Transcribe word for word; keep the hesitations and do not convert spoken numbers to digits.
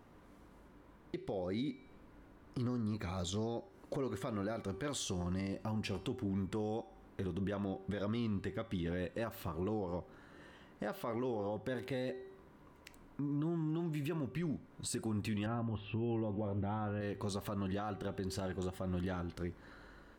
E poi, in ogni caso, quello che fanno le altre persone a un certo punto, e lo dobbiamo veramente capire, è affar loro. È affar loro perché non, non viviamo più se continuiamo solo a guardare cosa fanno gli altri, a pensare cosa fanno gli altri.